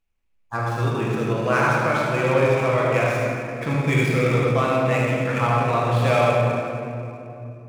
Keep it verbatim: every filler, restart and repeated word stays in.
Absolutely. So the last question we always have our guests complete is sort of a fun thank you for hopping on the show.